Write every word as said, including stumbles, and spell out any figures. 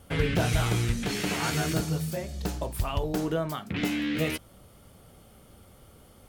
Danach, aneinander perfekt, ob Frau oder Mann.